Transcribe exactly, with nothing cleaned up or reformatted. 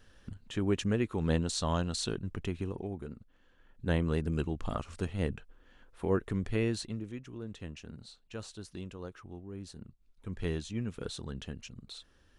to which medical men assign a certain particular organ, namely the middle part of the head, for it compares individual intentions just as the intellectual reason compares universal intentions.